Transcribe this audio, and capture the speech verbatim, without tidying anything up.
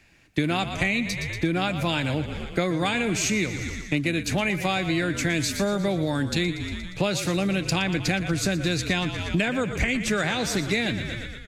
Do not paint, do not vinyl. Go Rhino Shield and get a twenty-five year transferable warranty. Plus, for limited time, a ten percent discount. Never paint your house again.